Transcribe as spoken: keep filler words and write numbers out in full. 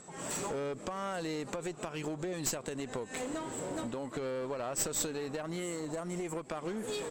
euh, peint les pavés de Paris-Roubaix à une certaine époque. Donc euh, voilà, ça c'est les derniers, derniers livres parus.